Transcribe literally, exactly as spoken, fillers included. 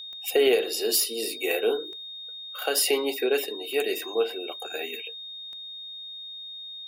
Tayerza-s yizgaren, xas ini tura tenger di tmurt n Leqbayel.